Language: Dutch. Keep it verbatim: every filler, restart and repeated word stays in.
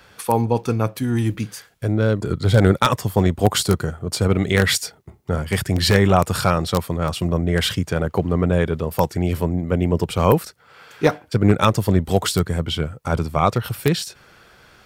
van wat de natuur je biedt. En uh, er zijn nu een aantal van die brokstukken. Want ze hebben hem eerst nou, richting zee laten gaan. Zo van, nou, als we hem dan neerschieten en hij komt naar beneden, dan valt hij in ieder geval bij niemand op zijn hoofd. Ja. Ze hebben nu een aantal van die brokstukken hebben ze uit het water gevist.